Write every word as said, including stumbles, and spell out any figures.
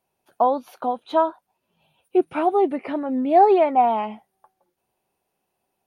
old sculptor, he'd probably become a millionaire.